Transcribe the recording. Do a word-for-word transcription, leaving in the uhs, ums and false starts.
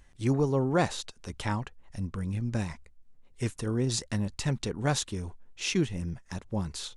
You will arrest the Count and bring him back. If there is an attempt at rescue, shoot him at once.